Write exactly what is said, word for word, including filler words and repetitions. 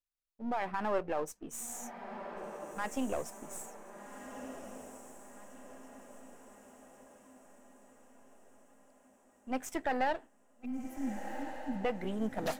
ரொம்ப அழகான ஒரு blouse piece, matching blouse piece. Next colour the green colour.